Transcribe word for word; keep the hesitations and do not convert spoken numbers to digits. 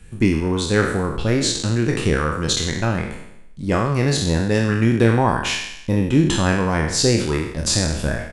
Beaver was therefore placed under the care of Mister McKnight. Young and his men then renewed their march, and in due time arrived safely at Santa Fe.